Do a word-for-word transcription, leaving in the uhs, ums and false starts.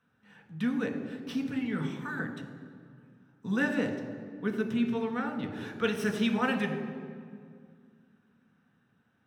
Do it. Keep it in your heart. Live it with the people around you. But it says he wanted to